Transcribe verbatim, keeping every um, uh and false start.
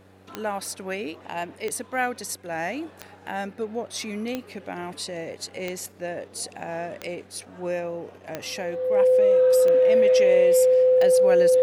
last week. Um, it's a Braille display, um, but what's unique about it is that uh, it will uh, show graphics and images as well as